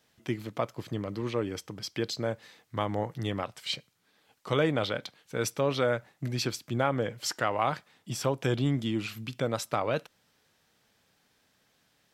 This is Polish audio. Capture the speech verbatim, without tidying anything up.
Tych wypadków nie ma dużo, jest to bezpieczne. Mamo, nie martw się. Kolejna rzecz to jest to, że gdy się wspinamy w skałach i są te ringi już wbite na stałe,